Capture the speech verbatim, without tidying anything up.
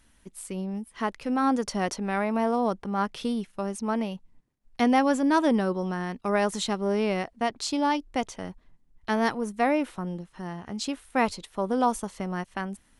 it seems, had commanded her to marry my lord the Marquis for his money, and there was another nobleman, or else a chevalier, that she liked better, and that was very fond of her, and she fretted for the loss of him, I fancy.